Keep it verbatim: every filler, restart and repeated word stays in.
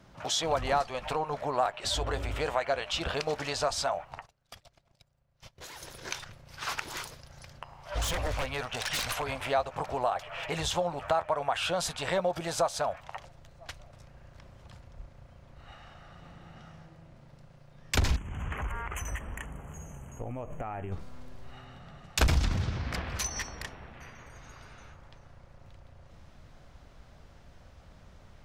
O seu aliado entrou no Gulag. Sobreviver vai garantir remobilização. O seu companheiro de equipe foi enviado para o Gulag. Eles vão lutar para uma chance de remobilização. Toma, otário.